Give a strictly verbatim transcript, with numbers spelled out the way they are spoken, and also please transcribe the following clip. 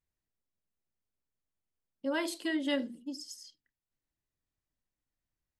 Eu acho que eu já vi.